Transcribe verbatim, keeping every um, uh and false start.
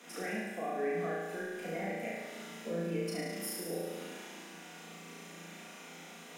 grandfather in Hartford, Connecticut, where he attended school.